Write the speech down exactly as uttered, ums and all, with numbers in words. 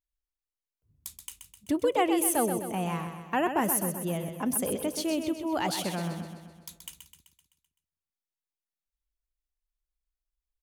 Dubu ɗari sau ɗaya a raba sau biyar amsa ita ce dubu ashirin.